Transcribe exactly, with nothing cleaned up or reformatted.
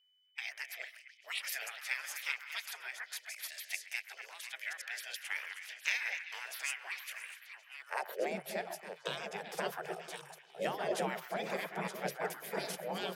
And that's when Ranks and Hotels can customize expenses to get the most of your business trip and on-site restaurant. That's me too. I'm a Comfort Hotel. You'll enjoy free breakfast with free